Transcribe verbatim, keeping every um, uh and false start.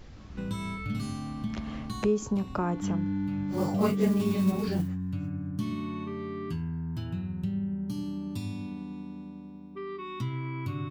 Песня Катя. Плохой ты мне не нужен.